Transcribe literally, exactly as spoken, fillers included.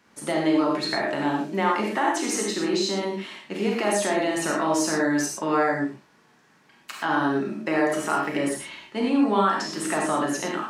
then they will prescribe them. Now, if that's your situation, if you have gastritis or ulcers or um, Barrett's esophagus, then you want to discuss all this. And